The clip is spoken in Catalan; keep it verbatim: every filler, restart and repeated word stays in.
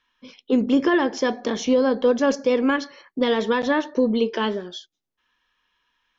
Implica l'acceptació de tots els termes de les bases publicades.